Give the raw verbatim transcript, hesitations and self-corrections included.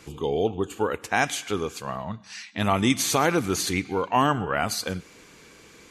of gold, which were attached to the throne, and on each side of the seat were armrests, and